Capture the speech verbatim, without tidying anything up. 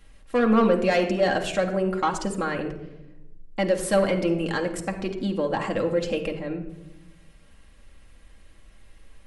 For a moment, the idea of struggling crossed his mind, and of so ending the unexpected evil that had overtaken him.